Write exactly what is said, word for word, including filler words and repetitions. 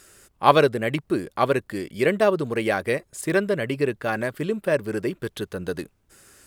அவரது நடிப்பு அவருக்கு இரண்டாவது முறையாக சிறந்த நடிகருக்கான ஃபிலிம்பேர் விருதைப் பெற்றுத் தந்தது.